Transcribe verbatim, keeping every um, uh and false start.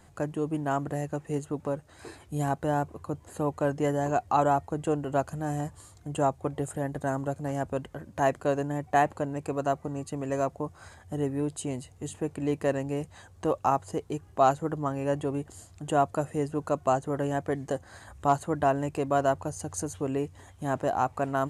का जो भी नाम रहेगा फेसबुक पर यहाँ पे आपको शो कर दिया जाएगा। और आपको जो रखना है, जो आपको डिफरेंट नाम रखना है, यहाँ पे टाइप कर देना है। टाइप करने के बाद आपको नीचे मिलेगा आपको रिव्यू चेंज, इस पर क्लिक करेंगे तो आपसे एक पासवर्ड मांगेगा, जो भी जो आपका फेसबुक का पासवर्ड है। यहाँ पे पासवर्ड डालने के बाद आपका सक्सेसफुली यहाँ पे आपका नाम